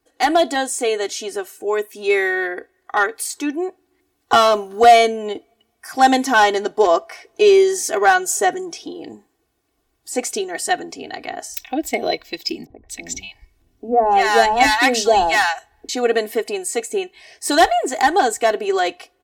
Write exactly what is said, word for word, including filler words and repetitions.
Emma does say that she's a fourth-year art student, um, when Clementine in the book is around seventeen. sixteen or seventeen, I guess. I would say like fifteen, sixteen. Yeah, yeah, yeah, yeah actually, that. yeah. She would have been fifteen, sixteen. So that means Emma's got to be like